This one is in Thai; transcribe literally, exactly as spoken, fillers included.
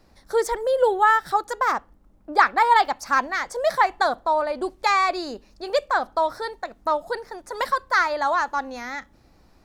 คือฉันไม่รู้ว่าเขาจะแบบอยากได้อะไรกับฉันน่ะฉันไม่เคยเติบโตเลยดูแกดิยังได้เติบโตขึ้นเติบโตขึ้นฉันไม่เข้าใจแล้วอ่ะตอนเนี้ย